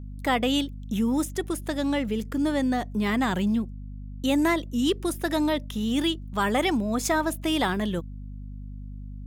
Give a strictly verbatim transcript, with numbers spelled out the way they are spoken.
കടയിൽ യൂസ്ഡ് പുസ്തകങ്ങൾ വിൽക്കുന്നുവെന്ന് ഞാൻ അറിഞ്ഞു. എന്നാൽ ഈ പുസ്തകങ്ങൾ കീറി വളരെ മോശാവസ്ഥയിലാണല്ലോ.